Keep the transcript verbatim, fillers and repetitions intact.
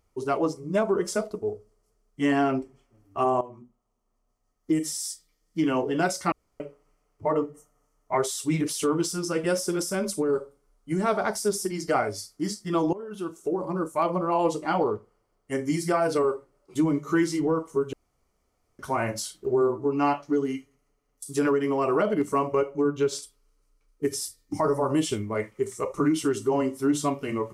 That was never acceptable. And um, it's, you know, and that's kind of part of our suite of services, I guess, in a sense, where you have access to these guys. These, you know, lawyers are four hundred dollars, five hundred dollars an hour, and these guys are doing crazy work for clients where we're not really generating a lot of revenue from, but we're just, it's part of our mission. Like if a producer is going through something or